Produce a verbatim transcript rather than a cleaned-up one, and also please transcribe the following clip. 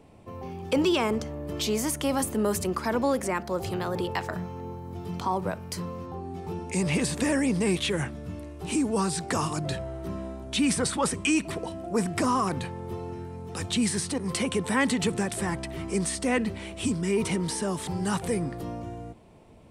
In the end, Jesus gave us the most incredible example of humility ever. Paul wrote, "In his very nature, he was God. Jesus was equal with God. But Jesus didn't take advantage of that fact. Instead, he made himself nothing.